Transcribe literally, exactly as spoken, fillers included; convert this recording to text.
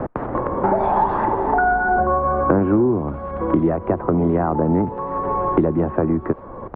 Un jour, il y a quatre milliards d'années, il a bien fallu que...